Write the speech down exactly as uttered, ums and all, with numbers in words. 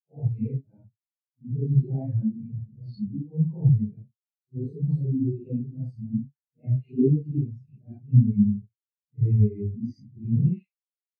correta, e você vai errar de educação de forma correta, você consegue dizer que a educação é aquele criança que está aprendendo é, disciplinas